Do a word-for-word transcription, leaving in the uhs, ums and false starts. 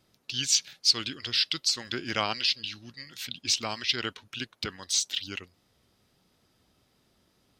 Dies soll die Unterstützung der iranischen Juden für die Islamische Republik demonstrieren.